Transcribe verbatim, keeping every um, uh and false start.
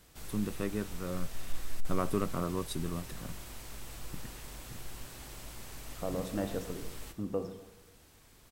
الكرتون ده فاجر، هبعتهولك على الواتس دلوقتي حالا. خلاص ماشي يا صديقي، انتظر.